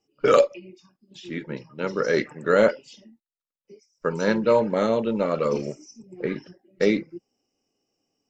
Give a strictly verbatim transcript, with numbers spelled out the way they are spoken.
Uh, excuse me. Number eight. Congrats. Fernando Maldonado. Eight. Eight.